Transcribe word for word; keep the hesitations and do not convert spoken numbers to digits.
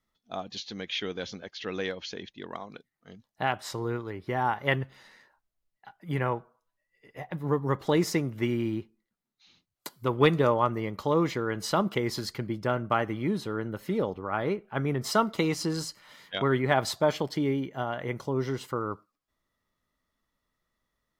uh, just to make sure there's an extra layer of safety around it. Right? Absolutely. Yeah. And, you know, re- replacing the, the window on the enclosure in some cases can be done by the user in the field, right? I mean, in some cases yeah. where you have specialty uh, enclosures for